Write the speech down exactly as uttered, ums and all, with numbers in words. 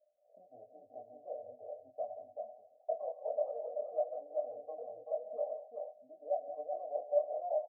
Ecco, vogliamo vedere sull'apprendimento, l'imitazione, l'idea che questi robot possano